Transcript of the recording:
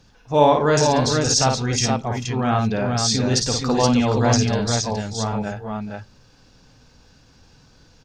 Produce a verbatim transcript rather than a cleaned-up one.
For residents of the sub-region of Rwanda, see list of colonial residents of Rwanda.